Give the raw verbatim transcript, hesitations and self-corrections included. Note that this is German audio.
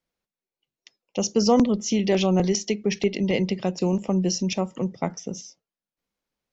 Das besondere Ziel der Journalistik besteht in der Integration von Wissenschaft und Praxis.